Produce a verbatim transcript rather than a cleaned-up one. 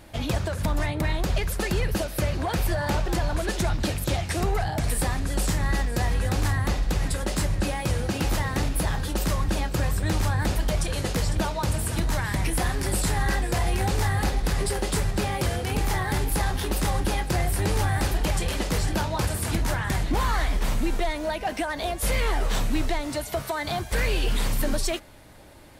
And hit the phone, ring, ring, it's for you. So say what's up and tell them when the drum kicks get corrupt. Cause I'm just trying to rattle your mind. Enjoy the trip, yeah, you'll be fine. Time keeps going, can't press rewind. Forget your inhibitions, I want to see you grind. Cause I'm just trying to rattle your mind. Enjoy the trip, yeah, you'll be fine. Time keeps going, can't press rewind. Forget your inhibitions, I want to see you grind. One, we bang like a gun. And two, we bang just for fun. And three, cymbal shake